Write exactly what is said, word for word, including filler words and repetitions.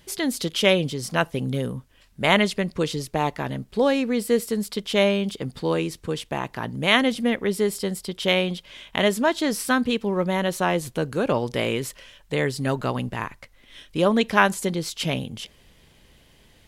Resistance to change is nothing new. Management pushes back on employee resistance to change. Employees push back on management resistance to change. And as much as some people romanticize the good old days, there's no going back. The only constant is change.